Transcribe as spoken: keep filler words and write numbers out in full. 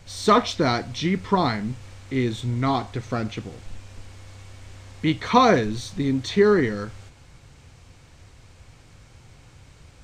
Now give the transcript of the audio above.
such that G prime is not differentiable. Because the interior